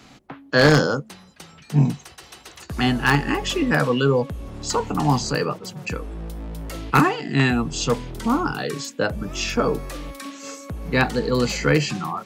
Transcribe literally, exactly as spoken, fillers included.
up. And I actually have a little something I want to say about this Machoke. I am surprised that Machoke got the illustration art